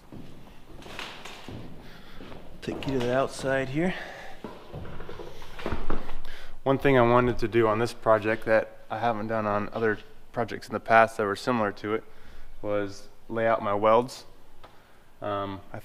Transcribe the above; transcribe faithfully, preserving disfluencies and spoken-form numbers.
Take you to the outside here. One thing I wanted to do on this project that I haven't done on other projects in the past that were similar to it was lay out my welds. Um, I